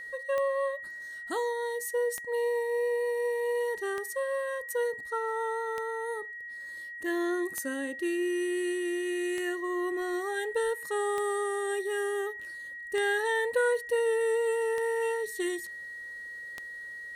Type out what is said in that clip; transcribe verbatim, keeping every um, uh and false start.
Ja, es ist mir das Herz entbrannt. Dank sei dir, o mein Befreier, denn durch dich ich